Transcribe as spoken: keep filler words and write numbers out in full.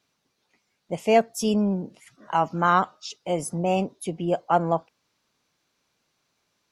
The thirteenth of March is meant to be unlucky.